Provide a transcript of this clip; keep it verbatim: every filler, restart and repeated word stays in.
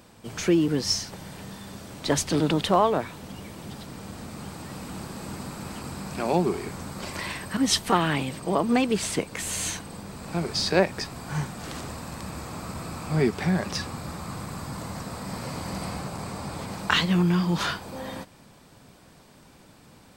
The tree was just a little taller. How old were you? I was five, well, maybe six. I was six? Where are your parents? I don't know.